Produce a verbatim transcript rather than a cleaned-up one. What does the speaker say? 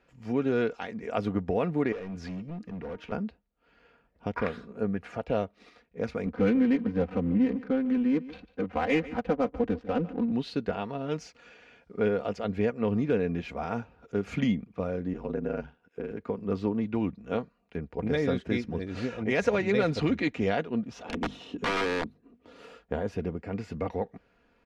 wurde, ein, also geboren wurde er in Siegen in Deutschland. Hat er äh, mit Vater erstmal in Köln gelebt, mit der Familie in Köln gelebt, weil Vater war Protestant und musste damals, äh, als Antwerpen noch niederländisch war, äh, fliehen, weil die Holländer äh, konnten das so nicht dulden, ne? Den Protestantismus. Nee, er ist aber irgendwann zurückgekehrt und ist eigentlich, äh, ja, ist ja der bekannteste Barock.